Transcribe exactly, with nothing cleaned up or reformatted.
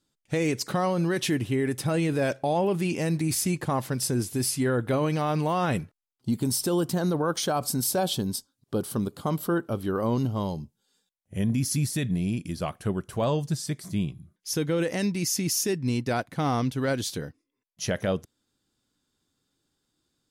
Hey, it's Carl and Richard here to tell you that all of the N D C conferences this year are going online. You can still attend the workshops and sessions, but from the comfort of your own home. N D C Sydney is October twelfth to sixteenth. So go to N D C Sydney dot com to register. Check out